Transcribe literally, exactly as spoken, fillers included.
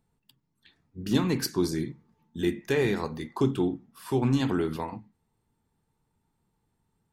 Bien exposées, les terres des coteaux fournirent le vin.